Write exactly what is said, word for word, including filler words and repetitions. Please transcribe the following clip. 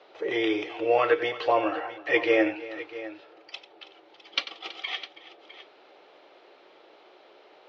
A wannabe plumber again. again.